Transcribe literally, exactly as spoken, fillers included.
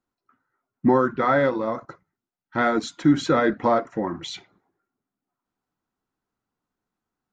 Mordialloc has two side platforms.